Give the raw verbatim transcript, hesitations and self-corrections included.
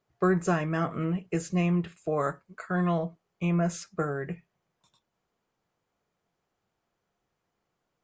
Birdseye Mountain is named for Colonel Amos Bird.